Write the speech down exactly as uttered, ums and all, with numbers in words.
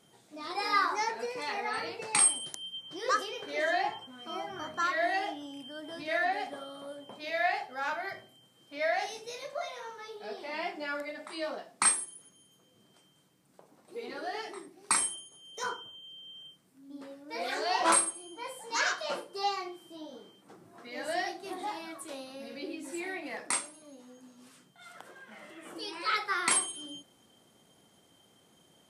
No. Okay, ready? You did it. Hear it. Hear it. Hear it. Hear it. Robert. Hear it. You didn't put it on my hand. Okay, now we're gonna feel it. Feel it. Go. Feel it. The snake is dancing. Feel the it. Snake is dancing. Maybe he's hearing it.